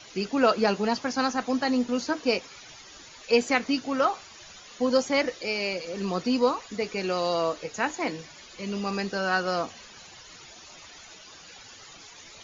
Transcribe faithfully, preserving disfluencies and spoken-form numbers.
artículo. Y algunas personas apuntan incluso que ese artículo pudo ser eh, el motivo de que lo echasen en un momento dado